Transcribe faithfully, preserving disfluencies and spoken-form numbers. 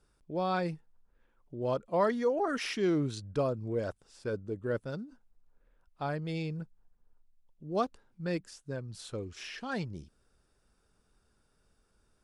"Why, what are your shoes done with?" said the Gryphon. "I mean, what makes them so shiny?"